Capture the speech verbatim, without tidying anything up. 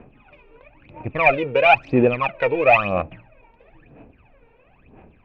che prova a liberarsi della marcatura